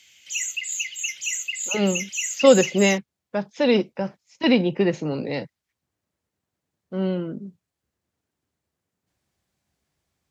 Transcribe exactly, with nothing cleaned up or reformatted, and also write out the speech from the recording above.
うん、そうですね。がっつりがっつり肉ですもんね。うん。